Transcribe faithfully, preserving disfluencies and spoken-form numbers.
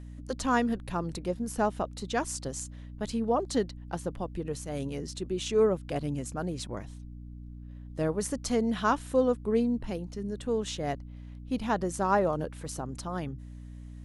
The time had come to give himself up to justice, but he wanted, as the popular saying is, to be sure of getting his money's worth. There was the tin half full of green paint in the tool shed. He'd had his eye on it for some time.